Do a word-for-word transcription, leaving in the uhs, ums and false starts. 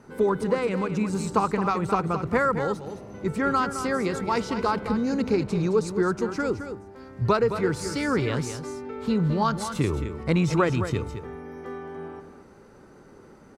for today and what Jesus is talking about when he's talking about the parables. If you're not serious, why should God communicate to you a spiritual truth? But if you're serious, he wants to, and he's ready to.